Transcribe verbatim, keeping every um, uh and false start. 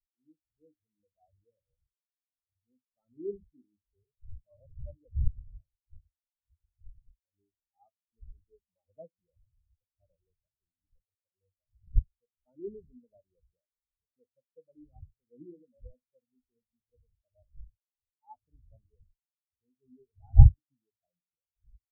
ये वो जिम्मेदारियां हैं जो कानून की रूप से और परिवर्तन यानी आपने मुझे एक वादा किया है अच्छा रहने का, जिंदगी बसर करने का, तो कानूनी जिम्मेदारियाँ क्या है? इसमें सबसे बड़ी बात तो वही है जो मैंने अक्सर भी एक दूसरे को बताया है, आखिरी दर्जे क्योंकि ये इदारा की ये काम किया